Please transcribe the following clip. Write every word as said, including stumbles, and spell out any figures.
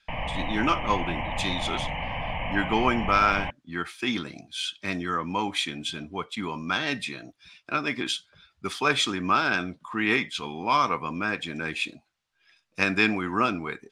You're not holding to Jesus. You're going by your feelings and your emotions and what you imagine. And I think it's the fleshly mind creates a lot of imagination, and then we run with it.